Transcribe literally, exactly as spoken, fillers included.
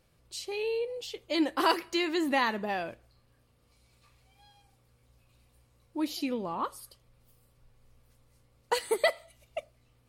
Change an octave is that about? Was she lost?